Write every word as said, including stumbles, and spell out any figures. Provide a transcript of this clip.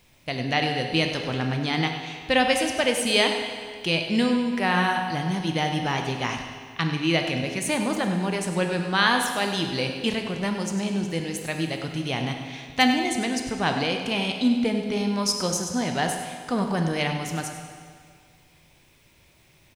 calendario de Adviento por la mañana, pero a veces parecía que nunca la Navidad iba a llegar. A medida que envejecemos, la memoria se vuelve más falible y recordamos menos de nuestra vida cotidiana. También es menos probable que intentemos cosas nuevas como cuando éramos más